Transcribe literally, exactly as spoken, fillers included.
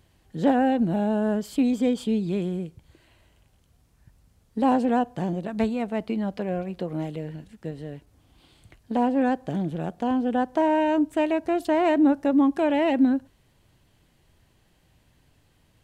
Je me suis essuyé. Là, je l'attends. Ben, il y avait une autre ritournelle que je... Là, je l'attends, je l'attends, je l'attends, celle que j'aime, que mon cœur aime.